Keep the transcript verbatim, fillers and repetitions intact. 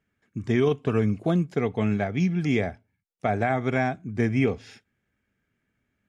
de otro encuentro con la Biblia, palabra de Dios.